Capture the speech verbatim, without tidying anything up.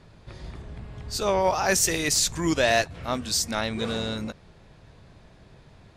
So I say screw that. I'm just not even gonna